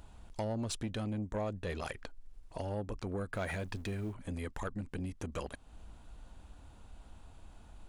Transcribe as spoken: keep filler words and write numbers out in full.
All must be done in broad daylight, all but the work I had to do in the apartment beneath the building.